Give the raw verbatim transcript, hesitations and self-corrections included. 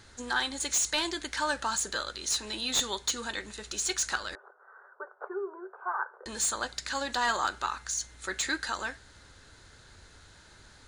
nine has expanded the color possibilities from the usual two hundred fifty-six colors with two new tabs in the Select Color dialog box for True Color